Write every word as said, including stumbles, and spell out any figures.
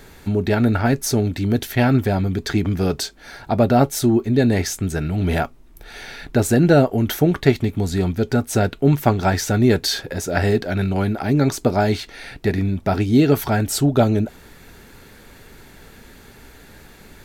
modernen Heizung, die mit Fernwärme betrieben wird. Aber dazu in der nächsten Sendung mehr. Das Sender- und Funktechnikmuseum wird derzeit umfangreich saniert. Es erhält einen neuen Eingangsbereich, der den barrierefreien Zugang in